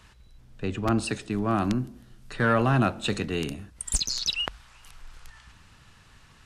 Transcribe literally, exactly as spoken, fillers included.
Page one sixty-one, Carolina chickadee.